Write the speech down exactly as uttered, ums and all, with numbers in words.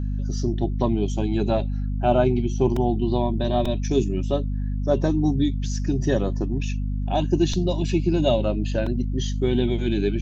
kısım toplamıyorsan ya da herhangi bir sorun olduğu zaman beraber çözmüyorsan zaten bu büyük bir sıkıntı yaratırmış. Arkadaşın da o şekilde davranmış, yani gitmiş böyle böyle demiş.